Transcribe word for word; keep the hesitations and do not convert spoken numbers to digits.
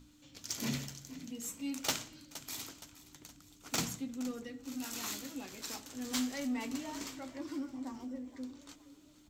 Biscuit বিস্কিটগুলো ওদের খুব লাগে, আমাদেরও লাগে। চপ এই ম্যাগি আর চপের আমাদের একটু